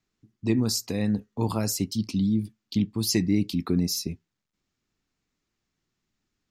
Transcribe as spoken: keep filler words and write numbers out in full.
Démosthène, Horace et Tite-Live, qu'il possédait et qu'il connaissait.